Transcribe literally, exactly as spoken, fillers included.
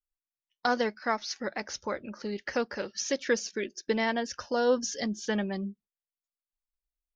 Other crops for export include cocoa, citrus fruits, bananas, cloves and cinnamon.